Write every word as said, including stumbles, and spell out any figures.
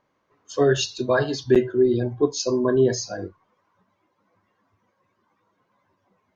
First to buy his bakery and put some money aside.